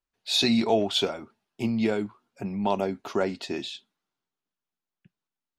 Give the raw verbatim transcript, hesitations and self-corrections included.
See also Inyo and Mono craters.